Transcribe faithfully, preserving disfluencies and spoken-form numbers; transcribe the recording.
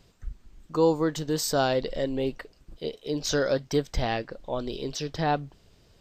go over to this side and make insert a div tag on the insert tab.